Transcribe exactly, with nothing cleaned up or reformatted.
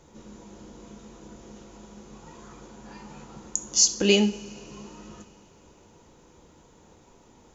сплин